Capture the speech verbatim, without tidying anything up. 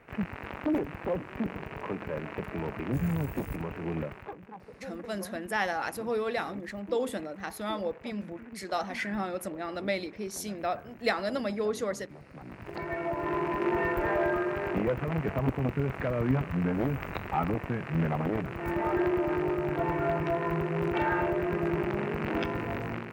成分存在的啦，最后有两个女生都选择他，虽然我并不知道他身上有怎么样的魅力可以吸引到两个那么优秀而且